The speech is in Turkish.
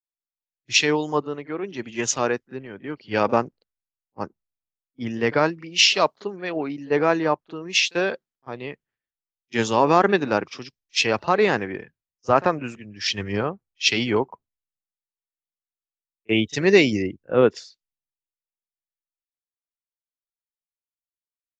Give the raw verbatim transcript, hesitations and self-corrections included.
Bir şey olmadığını görünce bir cesaretleniyor. Diyor ki ya ben hani illegal bir iş yaptım ve o illegal yaptığım işte hani ceza vermediler. Çocuk şey yapar yani bir. Zaten düzgün düşünemiyor. Şeyi yok. Eğitimi de iyi değil. Evet.